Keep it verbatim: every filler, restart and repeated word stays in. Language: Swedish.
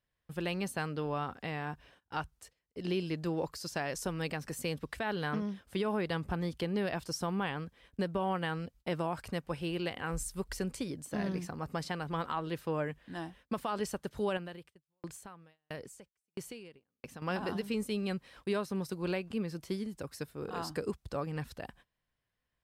för länge sedan då eh, att Lilly då också så här, somnar ganska sent på kvällen. Mm. För jag har ju den paniken nu efter sommaren när barnen är vakna på hela ens vuxentid. Så här, mm. liksom, att man känner att man aldrig får Nej. man får aldrig sätta på den där riktigt våldsamma sexiga serien. Liksom. Man, ja. Det finns ingen, och jag som måste gå och lägga mig så tidigt också för att ja. ska upp dagen efter.